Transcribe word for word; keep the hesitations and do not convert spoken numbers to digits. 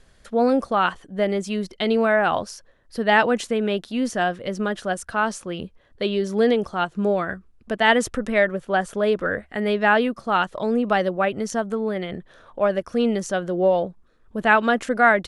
woolen cloth than is used anywhere else, so that which they make use of is much less costly. They use linen cloth more, but that is prepared with less labor, and they value cloth only by the whiteness of the linen or the cleanness of the wool, without much regard